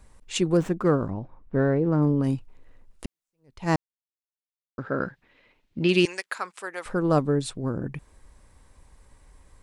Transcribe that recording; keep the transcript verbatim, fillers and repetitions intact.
She was a girl, very lonely, facing a task for her, needing the comfort of her lover's word.